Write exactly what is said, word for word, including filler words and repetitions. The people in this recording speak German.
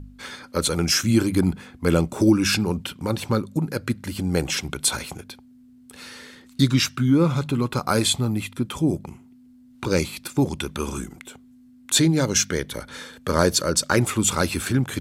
als einen schwierigen, melancholischen und manchmal unerbittlichen Menschen bezeichnet. Ihr Gespür hatte Lotte Eisner nicht getrogen. Brecht wurde berühmt. Zehn Jahre später, bereits als einflussreiche Filmkritikerin